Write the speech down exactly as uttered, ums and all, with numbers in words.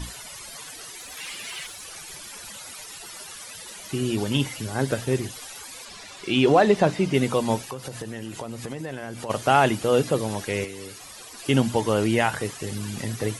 Sí, buenísima, alta serie. Igual es así, tiene como cosas en el. Cuando se meten en el portal y todo eso, como que tiene un poco de viajes en- entre